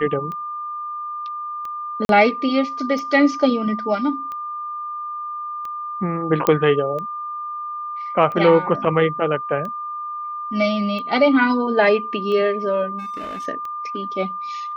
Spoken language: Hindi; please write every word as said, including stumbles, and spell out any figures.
यूनिट है वो? लाइट ईयर्स तो डिस्टेंस का यूनिट हुआ ना। हम्म बिल्कुल सही जवाब। काफी लोगों को यार समय का लगता है। नहीं नहीं, अरे हाँ वो लाइट ईयर्स और मतलब ऐसा, ठीक है।